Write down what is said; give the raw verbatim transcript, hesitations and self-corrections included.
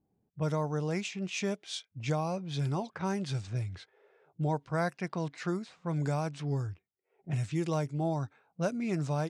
but our relationships, jobs, and all kinds of things. More practical truth from God's Word. And if you'd like more, let me invite